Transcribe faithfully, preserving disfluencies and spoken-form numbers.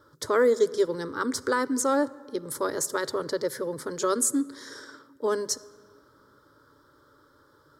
Tory-Regierung im Amt bleiben soll, eben vorerst weiter unter der Führung von Johnson. Und